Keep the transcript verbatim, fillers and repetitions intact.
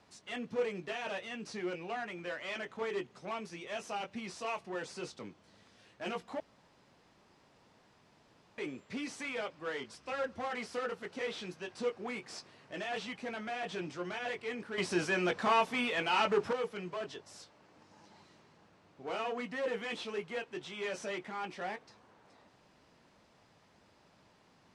inputting data into and learning their antiquated, clumsy S I P software system. And of course, P C upgrades, third-party certifications that took weeks, and as you can imagine, dramatic increases in the coffee and ibuprofen budgets. Well, we did eventually get the G S A contract.